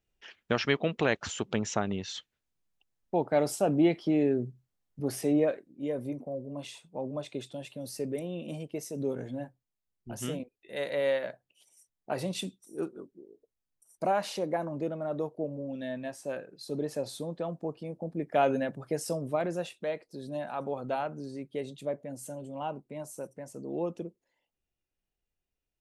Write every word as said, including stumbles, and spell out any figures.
Eu acho meio complexo pensar nisso. Pô, cara, eu sabia que você ia, ia vir com algumas, algumas questões que iam ser bem enriquecedoras, né? Uhum, Assim, é, é, a gente, para chegar num denominador comum, né, nessa, sobre esse assunto é um pouquinho complicado, né? Porque são vários aspectos, né, abordados e que a gente vai pensando de um lado, pensa, pensa do outro.